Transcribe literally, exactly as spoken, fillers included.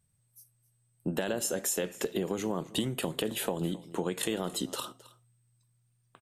Dallas accepte et rejoint Pink en Californie pour écrire un titre.